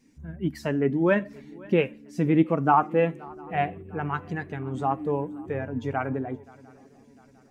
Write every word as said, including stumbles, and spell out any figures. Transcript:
X L due, che se vi ricordate è la macchina che hanno usato per girare The Light